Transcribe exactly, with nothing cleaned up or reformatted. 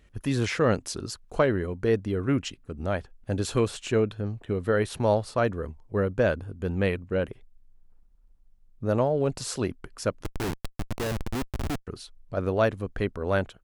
With these assurances, Kwairyō bade the Aruji good night, and his host showed him to a very small side room where a bed had been made ready. Then all went to sleep except the priest, who began to read by the light of a paper lantern.